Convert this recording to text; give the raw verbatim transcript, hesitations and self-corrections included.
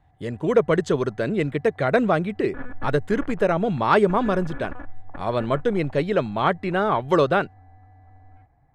என் கூட படிச்ச ஒருத்தன் என்கிட்ட கடன் வாங்கிட்டு அத திருப்பி தராம மாயமா மறைஞ்சுட்டான். அவன் மட்டும் என் கையில மாட்டினா அவ்ளோதான்.